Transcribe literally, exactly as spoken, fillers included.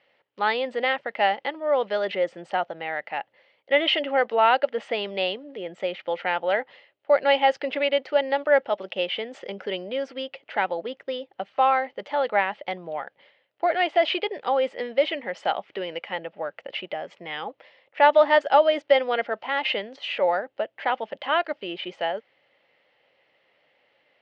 lions in Africa, and rural villages in South America. In addition to her blog of the same name, The Insatiable Traveler, Portnoy has contributed to a number of publications, including Newsweek, Travel Weekly, Afar, The Telegraph, and more. Portnoy says she didn't always envision herself doing the kind of work that she does now. Travel has always been one of her passions, sure, but travel photography, she says,